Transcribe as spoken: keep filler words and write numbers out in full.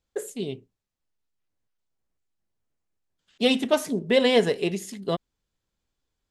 Assim. E aí, tipo assim, beleza, eles se